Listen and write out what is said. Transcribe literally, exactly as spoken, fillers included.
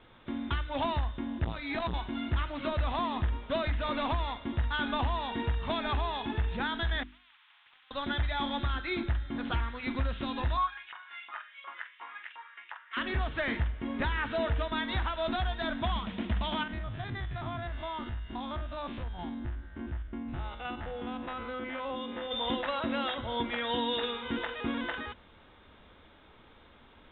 I'm ها پایا عموزاده ها دایزاده ها عمه ها خاله ها جمع نه خدا نمیده آقا مهدی پسرمون یه گل شادمان امیر حسین ده هزار تومنی هوادار دربان آقا امیر حسین انتحار خان آقا رضا شما